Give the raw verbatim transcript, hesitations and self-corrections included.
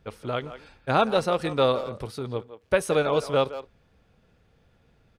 der Flaggen. Wir haben das auch in der, in der besseren Auswertung